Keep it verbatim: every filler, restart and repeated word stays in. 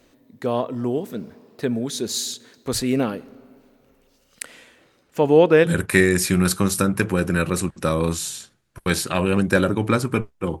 ga loven til Moses på Sinai. For vår del, Ver que si uno es constante puede tener resultados, pues obviamente a largo plazo, pero